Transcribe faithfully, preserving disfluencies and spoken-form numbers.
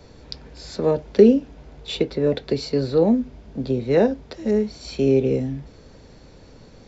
сваты четвертый сезон девятая серия